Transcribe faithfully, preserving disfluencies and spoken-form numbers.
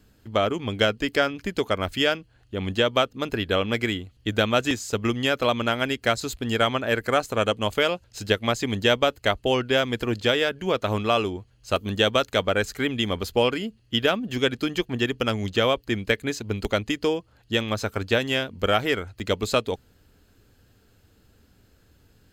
baru menggantikan Tito Karnavian yang menjabat Menteri Dalam Negeri. Idham Aziz sebelumnya telah menangani kasus penyiraman air keras terhadap novel sejak masih menjabat Kapolda Metro Jaya dua tahun lalu. Saat menjabat Kabarreskrim di Mabes Polri, Idham juga ditunjuk menjadi penanggung jawab tim teknis bentukan Tito yang masa kerjanya berakhir tiga puluh satu Oktober.